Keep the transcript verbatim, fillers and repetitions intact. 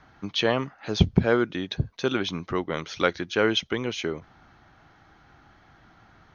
Cham has parodied television programs like The Jerry Springer Show.